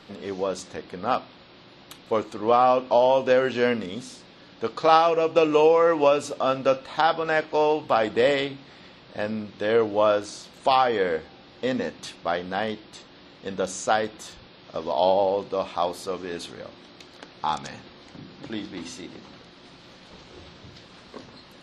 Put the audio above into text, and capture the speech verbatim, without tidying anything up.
and it was taken up. For throughout all their journeys, the cloud of the Lord was on the tabernacle by day, and there was fire in it by night, in the sight of all the house of Israel. Amen. Please be seated.